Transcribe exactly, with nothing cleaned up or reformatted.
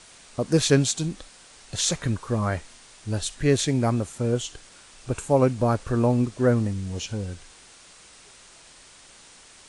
At this instant a second cry, less piercing than the first, but followed by prolonged groaning, was heard.